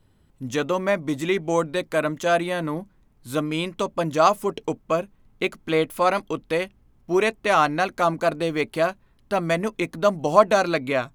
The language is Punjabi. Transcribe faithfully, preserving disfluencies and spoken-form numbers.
ਜਦੋਂ ਮੈਂ ਬਿਜਲੀ ਬੋਰਡ ਦੇ ਕਰਮਚਾਰੀਆਂ ਨੂੰ ਜ਼ਮੀਨ ਤੋਂ ਪੰਜਾਹ ਫੁੱਟ ਉੱਪਰ ਇੱਕ ਪਲੇਟਫਾਰਮ ਉੱਤੇ ਪੂਰੇ ਧਿਆਨ ਨਾਲ ਕੰਮ ਕਰਦੇ ਵੇਖਿਆ ਤਾਂ ਮੈਨੂੰ ਇੱਕਦਮ ਬਹੁਤ ਡਰ ਲੱਗਿਆ।